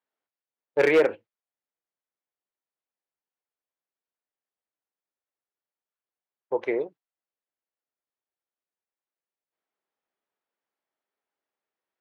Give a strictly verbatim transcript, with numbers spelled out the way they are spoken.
rear okay